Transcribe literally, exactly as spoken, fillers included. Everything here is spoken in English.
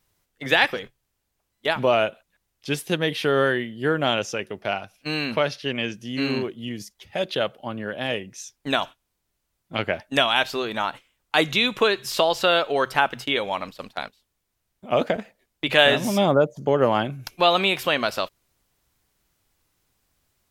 Exactly. Yeah. But just to make sure you're not a psychopath, mm. question is, do you mm. use ketchup on your eggs? No. Okay. No, absolutely not. I do put salsa or tapatio on them sometimes. Okay. Because I don't know, that's borderline. Well, let me explain myself.